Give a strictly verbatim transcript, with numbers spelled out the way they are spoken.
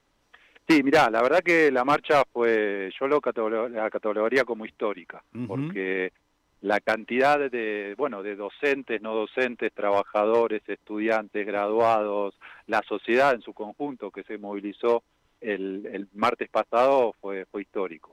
Sí, mirá, la verdad que la marcha fue, yo lo catalog, la catalogaría como histórica, uh-huh. porque la cantidad de, bueno, de docentes, no docentes, trabajadores, estudiantes, graduados, la sociedad en su conjunto que se movilizó el, el martes pasado fue, fue histórico.